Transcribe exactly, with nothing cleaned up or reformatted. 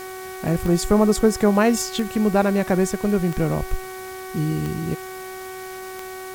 Aí ele falou, isso foi uma das coisas que eu mais tive que mudar na minha cabeça quando eu vim pra Europa. E